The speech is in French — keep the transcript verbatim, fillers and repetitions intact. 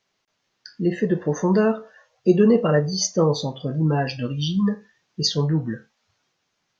L'effet de profondeur est donné par la distance entre l'image d'origine et son double.